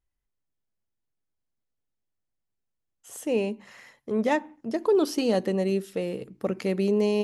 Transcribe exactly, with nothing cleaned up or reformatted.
Sí, ya, ya conocí a Tenerife porque vine